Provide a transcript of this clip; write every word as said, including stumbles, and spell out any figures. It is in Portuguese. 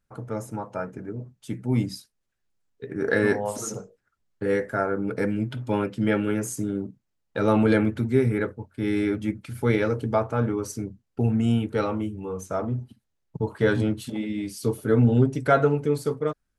pra ela se matar, entendeu? Tipo isso. É, Nossa. é, cara, é muito punk. Minha mãe, assim, ela é uma mulher muito guerreira, porque eu digo que foi ela que batalhou, assim, por mim e pela minha irmã, sabe? Porque a gente sofreu muito e cada um tem o seu processo.